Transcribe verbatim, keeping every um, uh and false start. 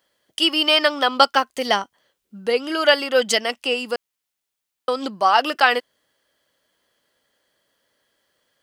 ಕಿವಿನೇ ನಂಗ್ ನಂಬಕ್ಕಾಗ್ತಿಲ್ಲ! ಬೆಂಗ್ಳೂರಲ್ಲಿರೋ ಜನಕ್ಕೆ ಇವತ್ತೊಂದ್ ಬಾಗ್ಲು ಕಾಣಿ